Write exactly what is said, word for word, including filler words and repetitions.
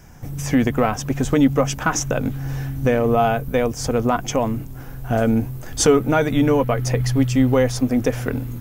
through the grass, because when you brush past them, they'll uh, they'll sort of latch on. Um, so now that you know about ticks, would you wear something different